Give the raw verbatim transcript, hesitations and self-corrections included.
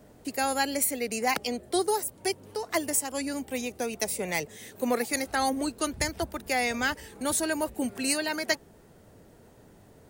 significado darle celeridad en todo aspecto al desarrollo de un proyecto habitacional. Como región estamos muy contentos porque además no solo hemos cumplido la meta